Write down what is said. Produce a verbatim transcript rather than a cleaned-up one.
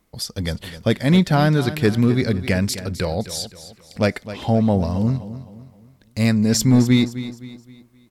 against. Like anytime there's a kids movie against adults, like Home Alone, and this movie